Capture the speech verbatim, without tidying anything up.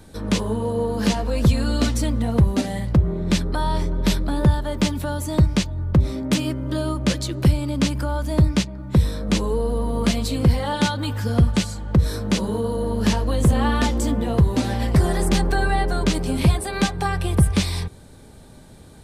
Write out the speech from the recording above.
Oh, how were you to know when my, my love had been frozen? Deep blue, but you painted me golden. Oh, and you held me close. Oh, how was I to know? I could have spent forever with your hands in my pockets.